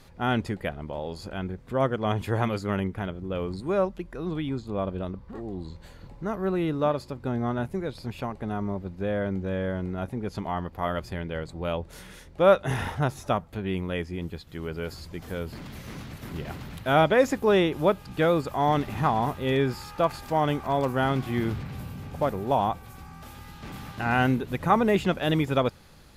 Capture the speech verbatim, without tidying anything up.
And two cannonballs. And the rocket launcher ammo is running kind of low as well, because we used a lot of it on the bulls. Not really a lot of stuff going on. I think there's some shotgun ammo over there and there, and I think there's some armor power-ups here and there as well. But let's stop being lazy and just do with this, because, yeah. Uh, basically, what goes on here is stuff spawning all around you quite a lot. And the combination of enemies that I was